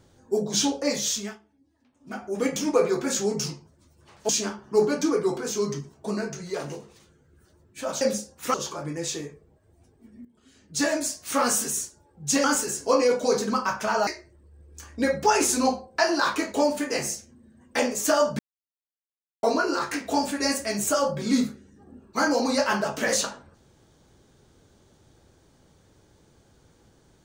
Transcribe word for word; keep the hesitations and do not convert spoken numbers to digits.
Oguso esua na obedru ba bi opese odru osua na obedru ba bi opese odru kona du yi ado James Francis Kwabeneshe James Francis Francis on e coach ma Aklala ne boys no e lack confidence and self o man lack confidence and self belief when o mo ye under pressure